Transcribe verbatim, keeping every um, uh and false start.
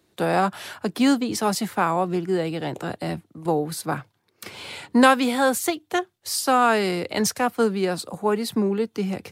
større, og givetvis også i farver, hvilket jeg ikke erindrer af vores var. Når vi havde set det, så øh, anskaffede vi os hurtigst muligt det her